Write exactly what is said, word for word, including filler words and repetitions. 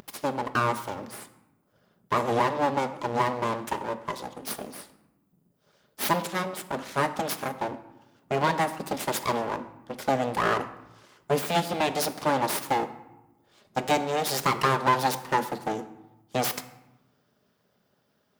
human ourselves by the young women and young men that were prejudices. Sometimes when hard things happen, we wonder if we can trust anyone, including God. We fear He may disappoint us too. The good news is that God loves us perfectly. He is